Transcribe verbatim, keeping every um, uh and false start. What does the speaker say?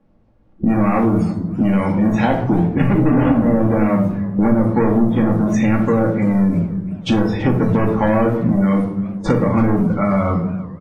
you know, I was, you know, impacted and um, went up for a weekend up in Tampa and just hit the book hard, you know, took a hundred, uh,